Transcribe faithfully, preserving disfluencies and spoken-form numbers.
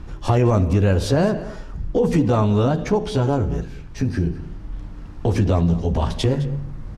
hayvan girerse o fidanlığa çok zarar verir. Çünkü o fidanlık, o bahçe